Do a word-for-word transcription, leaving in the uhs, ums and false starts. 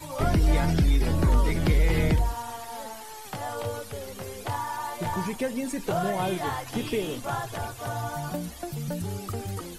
Y así después de que escuché que alguien se tomó algo. ¿Qué pedo?